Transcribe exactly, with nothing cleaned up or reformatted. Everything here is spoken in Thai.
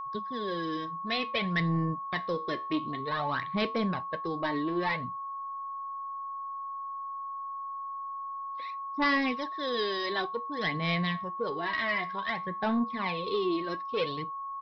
ก็คือไม่เป็นมันประตูเปิดปิดเหมือนเราอ่ะให้เป็นแบบประตูบานเลื่อนใช่ก็คือเราก็เผื่อในอนาคตเผื่อว่าอ่าเขาอาจจะต้องใช้ไอ้รถเข็นหรือ